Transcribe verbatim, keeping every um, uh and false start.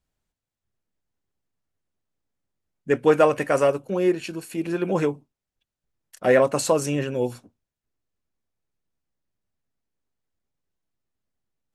Depois dela ter casado com ele, tido filhos, ele morreu. Aí ela tá sozinha de novo.